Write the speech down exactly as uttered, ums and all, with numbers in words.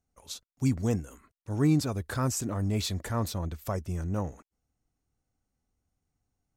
we win them. Marines are the constant our nation counts on to fight the unknown.